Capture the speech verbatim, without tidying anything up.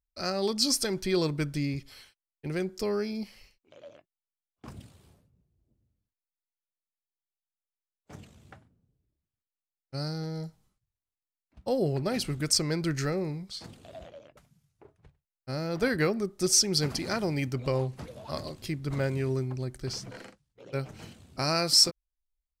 Uh, let's just empty a little bit the inventory. Uh, oh, nice. We've got some ender drones. Uh, there you go. That, that seems empty. I don't need the bow. I'll keep the manual in like this. So, uh, so